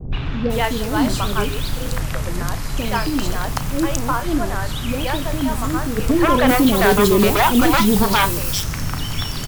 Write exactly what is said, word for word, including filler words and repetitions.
याशिवाय महावीर, जगन्नाथ, शांतीनाथ आणि पार्श्वनाथ यासारख्या महान तीर्थंकरांची नावे दिलेल्या अनेक गुहा आहेत.